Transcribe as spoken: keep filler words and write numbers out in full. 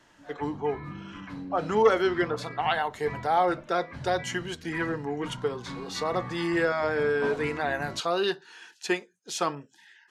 at gå ud på. Og nu er vi begyndt at sige, nej, ja, okay, men der er jo der, der er typisk de her removal spells, og så er der de her, øh, det ene og andet og tredje ting, som